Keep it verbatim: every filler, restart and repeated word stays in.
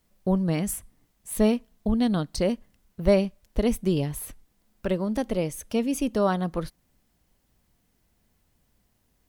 un mes, C, una noche, D, tres días. Pregunta tres. ¿Qué visitó Ana por